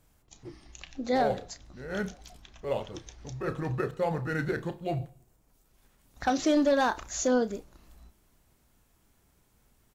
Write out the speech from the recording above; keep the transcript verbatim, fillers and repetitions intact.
جاوبت. اثنين ثلاثة. لبيك لبيك تامر بين يديك اطلب. خمسين دولار سعودي.